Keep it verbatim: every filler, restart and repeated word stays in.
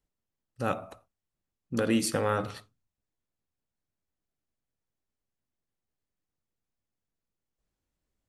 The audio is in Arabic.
لا. باريس يا معلم.